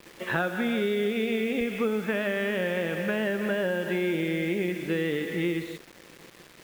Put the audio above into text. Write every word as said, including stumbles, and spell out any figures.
हबीब है मैं मरीज़ इश्क़